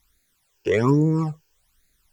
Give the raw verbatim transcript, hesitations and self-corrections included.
kiểu